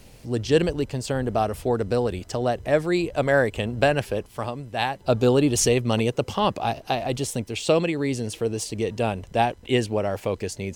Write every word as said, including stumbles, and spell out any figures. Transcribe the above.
legitimately concerned about affordability to let every American benefit from that ability to save money at the pump. I, I just think there's so many reasons for this to get done. That is what our focus needs.